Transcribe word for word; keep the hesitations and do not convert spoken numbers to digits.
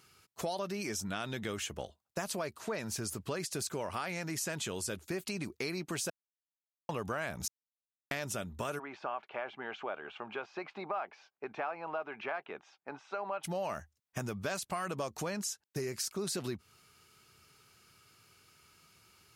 Quality is non-negotiable. That's why Quince is the place to score high-end essentials at fifty to eighty percent smaller brands. Hands on buttery soft cashmere sweaters from just sixty bucks, Italian leather jackets, and so much more. And the best part about Quince, they exclusively